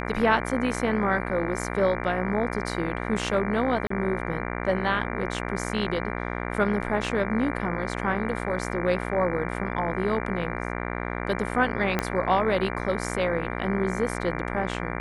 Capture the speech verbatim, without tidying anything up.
The Piazza di San Marco was filled by a multitude who showed no other movement than that which proceeded from the pressure of newcomers trying to force their way forward from all the openings. But the front ranks were already close serried and resisted the pressure.